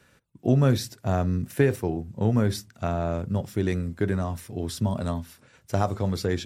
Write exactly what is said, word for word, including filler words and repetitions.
almost um, fearful, almost uh, not feeling good enough or smart enough to have a conversation